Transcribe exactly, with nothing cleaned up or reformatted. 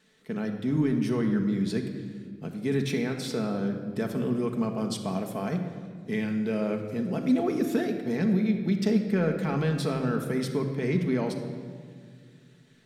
And I do enjoy your music. Uh, if you get a chance, uh, definitely look them up on Spotify. And uh, and let me know what you think, man. We, we take uh, comments on our Facebook page. We also